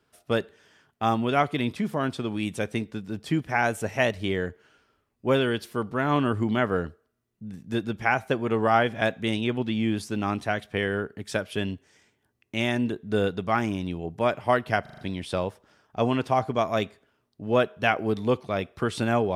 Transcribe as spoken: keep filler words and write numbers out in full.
But um, without getting too far into the weeds, I think that the two paths ahead here, whether it's for Brown or whomever, the, the path that would arrive at being able to use the non-taxpayer exception and the, the biannual, but hard capping yourself, I want to talk about like what that would look like personnel-wise.